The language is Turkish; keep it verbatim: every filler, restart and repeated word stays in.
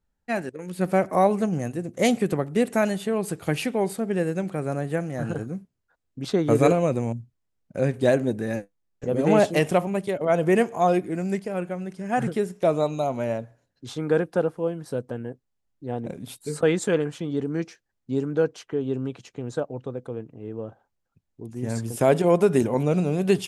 Ya dedim bu sefer aldım ya dedim. En kötü bak bir tane şey olsa kaşık olsa bile dedim kazanacağım yani dedim. Bir şey geliyor. Kazanamadım o. Evet gelmedi Ya yani. bir de Ama işin etrafımdaki yani benim ar- önümdeki arkamdaki herkes kazandı ama yani. işin garip tarafı oymuş zaten. Yani Yani işte sayı söylemişsin yirmi üç, yirmi dört çıkıyor, yirmi iki çıkıyor mesela ortada kalıyor. Eyvah. Bu büyük yani biz- sıkıntı. sadece o da değil. Onların önü de